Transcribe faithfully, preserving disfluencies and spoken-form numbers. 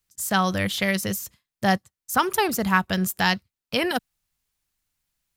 sell their shares is that sometimes it happens that in a